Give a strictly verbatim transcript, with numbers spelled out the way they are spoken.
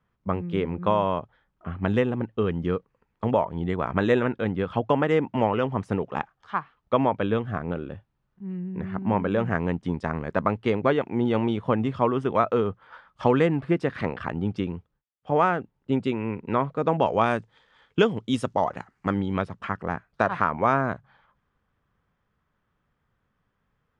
บางอืเกมก็มอ่ะมันเล่นแล้วมันเอิร์นเยอะต้องบอกอย่างนี้ดีกว่ามันเล่นแล้วมันเอิร์นเยอะเขาก็ไม่ได้มองเรื่องความสนุกแหละค่ะก็มองเป็นเรื่องหาเงินเลยอืนะครับมองเป็นเรื่องหามเงินจริงจังเลยแต่บางเกมก็ยังมียังมีคนที่เขารู้สึกว่าเออเขาเล่นเพื่อจะแข่งขันจริงๆเพราะว่าจริงๆเนาะก็ต้องบอกว่าเรื่องของ e-sport อ่ะมันมีมาสักพักแล้วแต่ค่ะถามว่า